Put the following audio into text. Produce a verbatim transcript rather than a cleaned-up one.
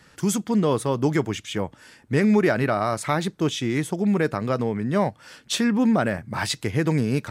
두 스푼 넣어서 녹여보십시오. 맹물이 아니라 사십 도씨 소금물에 담가 놓으면요 칠 분 만에 맛있게 해동이